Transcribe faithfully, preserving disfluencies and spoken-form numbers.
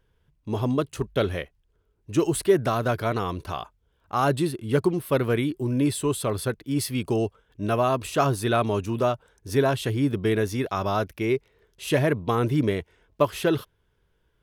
محمد چھٹل ہے جو اس کے دادا کا نام تھا آجز یکم فروری انیس سو سڑسٹھ عیسوی کو نواب شاہ ضلع موجودہ ضلع شہید بینظیر آباد کے شہر باندھی میں پخشل